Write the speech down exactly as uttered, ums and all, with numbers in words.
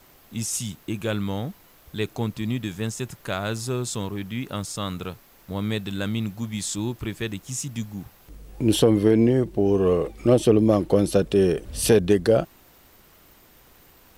Ici également, les contenus de vingt-sept cases sont réduits en cendres. Mohamed Lamine Goubisso, préfet de Kissidugou. Nous sommes venus pour non seulement constater ces dégâts,